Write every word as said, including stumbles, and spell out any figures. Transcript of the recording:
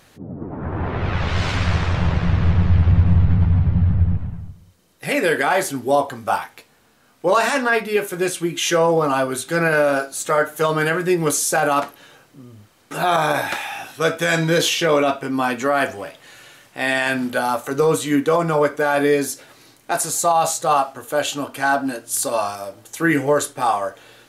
Hey there guys, and welcome back. Well, I had an idea for this week's show and I was gonna start filming. Everything was set up, uh, but then this showed up in my driveway. And uh, for those of you who don't know what that is, that's a SawStop professional cabinet saw, three horsepower.